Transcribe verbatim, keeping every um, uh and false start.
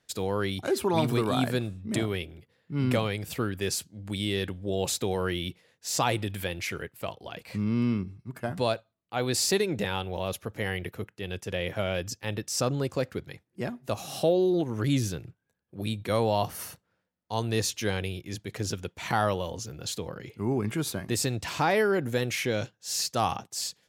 story I just went we were even yeah. doing mm. going through this weird war story side adventure, it felt like. Mm. Okay. But I was sitting down while I was preparing to cook dinner today, Herds, and it suddenly clicked with me. Yeah. The whole reason we go off on this journey is because of the parallels in the story. Ooh, interesting. This entire adventure starts